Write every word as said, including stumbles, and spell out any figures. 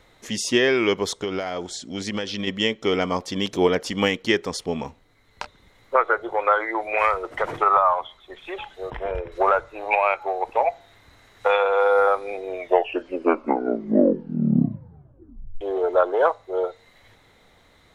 officielle, parce que là, vous, vous imaginez bien que la Martinique est relativement inquiète en ce moment. C'est-à-dire qu'on a eu au moins quatre larmes successifs, bon, relativement importants. Euh, donc, je dis de, de, de, de l'alerte.